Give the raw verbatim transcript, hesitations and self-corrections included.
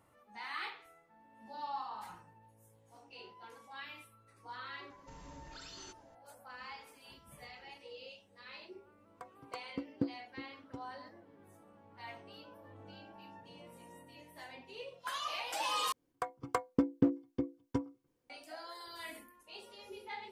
bat, ball. Okay, count the points. one, two, three, four, five, six, seven, eight, nine, ten, eleven, twelve, thirteen, fourteen, fifteen, sixteen, seventeen, eighteen.